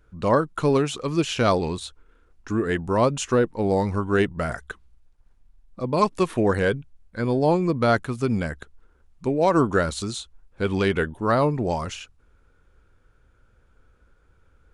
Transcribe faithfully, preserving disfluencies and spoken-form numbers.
Dark colors of the shallows drew a broad stripe along her great back. About the forehead and along the back of the neck, the water grasses had laid a ground wash.